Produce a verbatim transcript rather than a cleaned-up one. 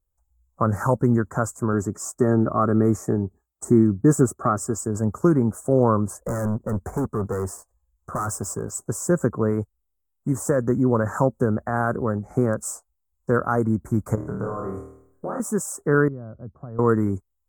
on helping your customers extend automation to business processes, including forms and, and paper-based processes. Specifically, you've said that you want to help them add or enhance their I D P capability. Why is this area a priority